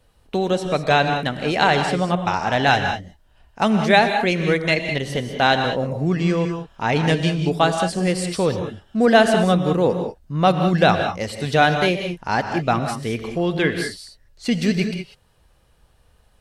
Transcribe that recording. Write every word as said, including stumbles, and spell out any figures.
Turo sa paggamit ng A I sa mga paaralan. Ang draft framework na ipinresenta noong Hulyo ay naging bukas sa suhestyon mula sa mga guro, magulang, estudyante at ibang stakeholders. Si Judy